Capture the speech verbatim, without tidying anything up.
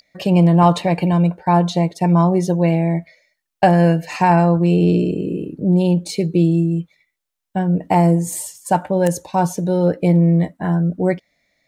working in an alter economic project, I'm always aware of how we need to be um, as supple as possible in um, working